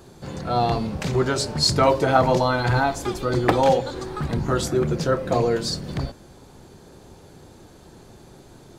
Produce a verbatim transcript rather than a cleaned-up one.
Um, we're just stoked to have a line of hats that's ready to roll, and personally with the Terp colors.